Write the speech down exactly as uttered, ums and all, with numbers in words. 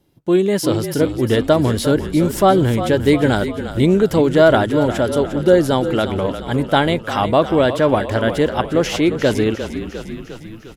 पयलें सहस्त्रक उदेता म्हणसर इंफाल न्हंयच्या देगणांत निंगथौजा राजवंशाचो उदय जावंक लागलो आनी ताणें खाबा कुळाच्या वाठाराचेर आपलो शेक गाजयलो.